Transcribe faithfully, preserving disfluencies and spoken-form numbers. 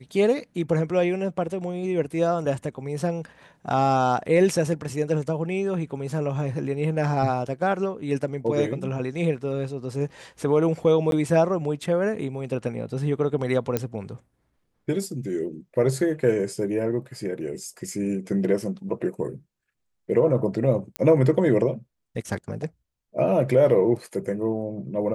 quiere. Y por ejemplo, hay una parte muy divertida donde hasta comienzan a... Él se hace el presidente de los Estados Unidos y comienzan los alienígenas a atacarlo y él también Ok. puede contra los alienígenas y todo eso. Entonces se vuelve un juego muy bizarro, muy chévere y muy entretenido. Entonces yo creo que me iría por ese punto. Tiene sentido. Parece que sería algo que sí harías, que sí tendrías en tu propio juego. Pero bueno, continúa. Ah, no, me toca a mí, ¿verdad? Exactamente. Ah, claro. Uf, te tengo un- una buena